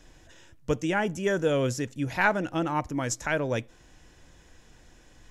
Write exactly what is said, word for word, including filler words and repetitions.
But the idea, though, is if you have an unoptimized title like